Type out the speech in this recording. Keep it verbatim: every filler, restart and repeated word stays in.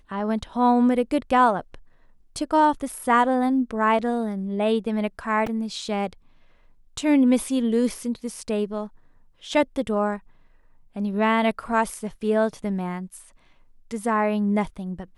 I went home at a good gallop, took off the saddle and bridle and laid them in a cart in the shed, turned Missy loose into the stable, shut the door, and ran across the field to the manse, desiring nothing but